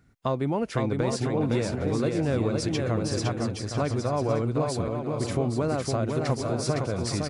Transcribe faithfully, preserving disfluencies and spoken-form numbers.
I'll be monitoring the basin all year and will let you know when such occurrences happen, like with Arwo and Blossom, which formed well outside of the tropical cyclone season.